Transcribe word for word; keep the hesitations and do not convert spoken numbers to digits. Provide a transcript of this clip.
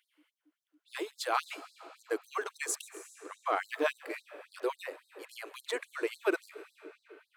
ஐ jolly! இந்த gold press scheme ரொம்ப அழகா இருக்கு. அதோட இது என் பட்ஜெட்குள்ளயும் வருது.